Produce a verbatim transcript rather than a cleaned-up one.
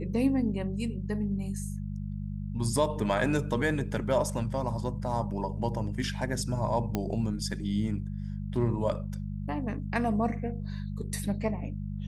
دايما جامدين قدام الناس. بالظبط، مع ان الطبيعي ان التربية اصلا فيها لحظات تعب ولخبطة، مفيش حاجة اسمها اب وام مثاليين طول الوقت. فعلا انا مره كنت في مكان عام